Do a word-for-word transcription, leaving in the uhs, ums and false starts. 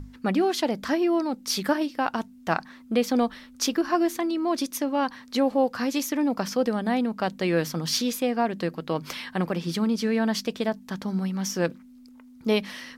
まあ、両者で対応の違いがあった。でそのちぐはぐさにも実は情報を開示するのかそうではないのかというその恣意性があるということ、あのこれ非常に重要な指摘だったと思います。で